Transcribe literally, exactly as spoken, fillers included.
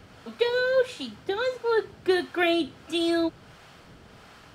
Oh, she does look a great deal